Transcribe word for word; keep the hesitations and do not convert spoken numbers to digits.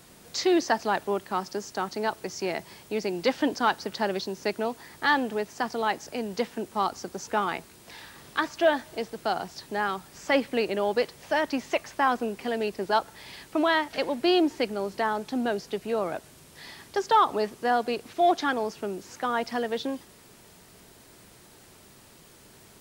Two satellite broadcasters starting up this year, using different types of television signal and with satellites in different parts of the sky. Astra is the first, now safely in orbit, thirty-six thousand kilometres up, from where it will beam signals down to most of Europe. To start with, there'll be four channels from Sky Television,